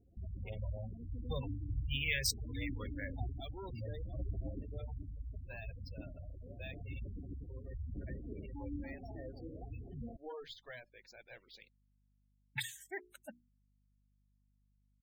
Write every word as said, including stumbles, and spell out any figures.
Well, he has a great boyfriend. I will say that uh, that game, Game Boy Advance, has the worst graphics I've ever seen.